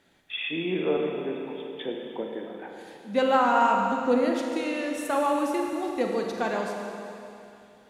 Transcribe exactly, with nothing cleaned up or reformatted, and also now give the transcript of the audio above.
Și în cel continuare. De la București s-au auzit multe voci care au